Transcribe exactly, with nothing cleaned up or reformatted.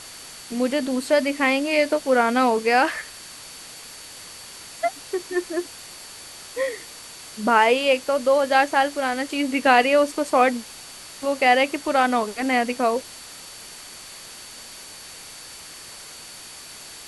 मुझे दूसरा दिखाएंगे, ये तो पुराना हो गया। भाई एक तो दो हजार साल पुराना चीज दिखा रही है उसको शॉर्ट, वो कह रहा है कि पुराना हो गया, नया दिखाओ।